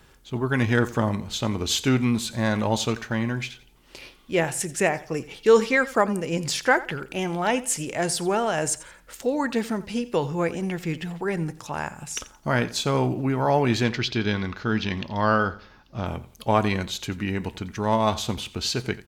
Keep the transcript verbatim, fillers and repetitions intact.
So we're going to hear from some of the students and also trainers. Yes, exactly. You'll hear from the instructor, Ann Lightsey, as well as four different people who I interviewed who were in the class. All right, so we were always interested in encouraging our uh, audience to be able to draw some specific